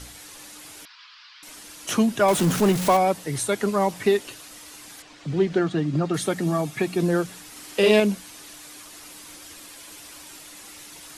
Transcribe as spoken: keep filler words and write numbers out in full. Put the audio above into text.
two thousand twenty-five, a second round pick. I believe there's another second round pick in there. And